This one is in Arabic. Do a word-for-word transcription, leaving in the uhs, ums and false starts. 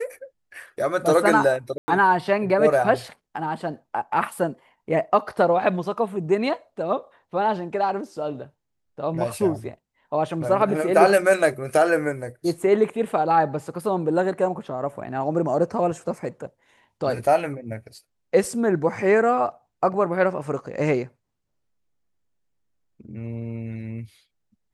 يا عم انت بس راجل، انا انت راجل انا عشان جامد جبار يا عم. فشخ، انا عشان أ- احسن، يعني اكتر واحد مثقف في الدنيا، تمام؟ فانا عشان كده عارف السؤال ده، تمام، ماشي يا مخصوص عم. يعني. هو عشان بصراحه احنا بيتسال لي، بنتعلم منك بنتعلم منك. بيتسال لي كتير في العاب، بس قسما بالله غير كده ما كنتش اعرفه يعني، انا عمري ما قريتها ولا شفتها في حته. طيب، بنتعلم منك يا اسطى. اسم البحيره، اكبر بحيره في افريقيا، ايه هي؟ مم،